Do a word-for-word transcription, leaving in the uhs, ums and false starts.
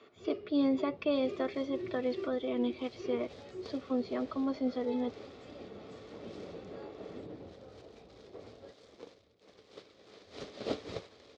Se piensa que estos receptores podrían ejercer su función como sensores naturales.